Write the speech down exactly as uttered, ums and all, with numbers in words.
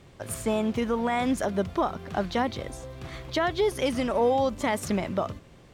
sin through the lens of the book of Judges. Judges is an Old Testament book.